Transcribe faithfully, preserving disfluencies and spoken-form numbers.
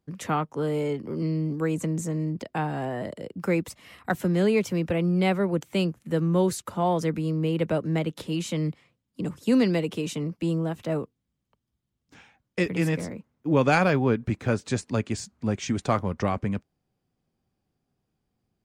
chocolate, raisins, and uh, grapes are familiar to me, but I never would think the most calls are being made about medication, you know, human medication being left out. It, and scary. It's, well, that I would, because just like you, like she was talking about dropping a